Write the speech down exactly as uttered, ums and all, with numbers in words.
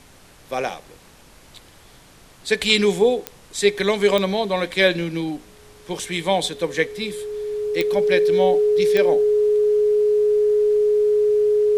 valable. Ce qui est nouveau, c'est que l'environnement dans lequel nous nous poursuivons cet objectif est complètement différent.